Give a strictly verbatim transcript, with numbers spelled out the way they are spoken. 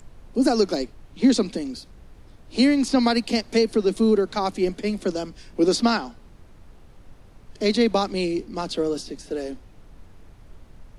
What does that look like? Here's some things. Hearing somebody can't pay for the food or coffee and paying for them with a smile. A J bought me mozzarella sticks today.